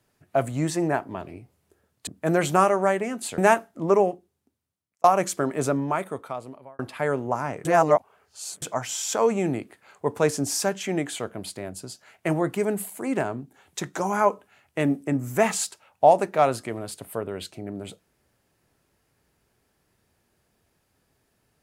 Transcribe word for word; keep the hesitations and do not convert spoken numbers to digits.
of using that money, to, and there's not a right answer. And that little thought experiment is a microcosm of our entire lives. Are so unique. We're placed in such unique circumstances, and we're given freedom to go out and invest all that God has given us to further His kingdom. There's